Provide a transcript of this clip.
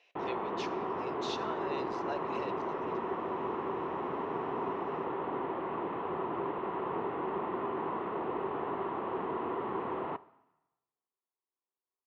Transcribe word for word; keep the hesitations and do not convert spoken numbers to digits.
If it truly shines like a headlight.